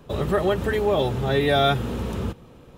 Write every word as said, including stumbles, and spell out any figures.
It went pretty well. I uh,